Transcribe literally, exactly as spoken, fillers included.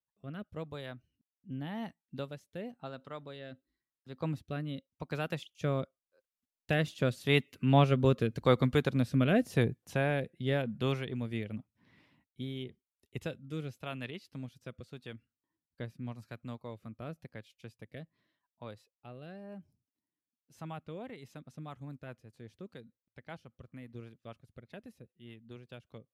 вона пробує не довести, але пробує в якомусь плані показати, що те, що світ може бути такою комп'ютерною симуляцією, це є дуже імовірно. І, і це дуже странна річ, тому що це, по суті, якась, можна сказати, наукова фантастика чи щось таке. Ось, але сама теорія і сам, сама аргументація цієї штуки така, що проти неї дуже важко сперечатися і дуже тяжко